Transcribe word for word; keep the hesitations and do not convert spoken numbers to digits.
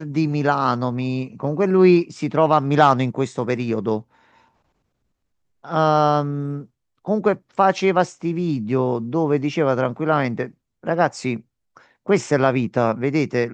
di Milano. Mi... Comunque lui si trova a Milano in questo periodo. Ehm, Comunque faceva sti video dove diceva tranquillamente, ragazzi, questa è la vita, vedete,